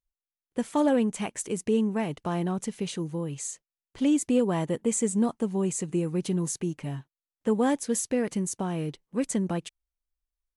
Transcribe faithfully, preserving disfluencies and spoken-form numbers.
The following text is being read by an artificial voice. Please be aware that this is not the voice of the original speaker. The words were spirit-inspired, written by